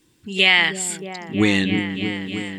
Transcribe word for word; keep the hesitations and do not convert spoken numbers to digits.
Yes. When, yeah. when, yeah.